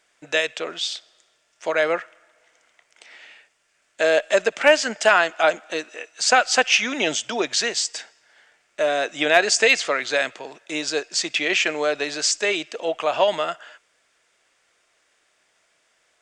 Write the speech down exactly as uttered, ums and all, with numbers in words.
debtors forever. Uh, at the present time, uh, su such unions do exist. Uh, the United States, for example, is a situation where there is a state, Oklahoma,